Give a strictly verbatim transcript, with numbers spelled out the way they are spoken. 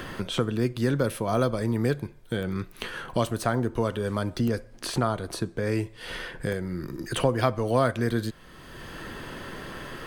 så vil det ikke hjælpe at få Alaba ind i midten. Øhm, også med tanke på, at øh, Mandia snart er tilbage. Øhm, jeg tror, vi har berørt lidt af de